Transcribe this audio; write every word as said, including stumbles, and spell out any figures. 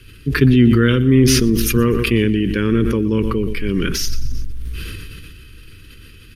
Could you grab me some throat candy down at the local chemist?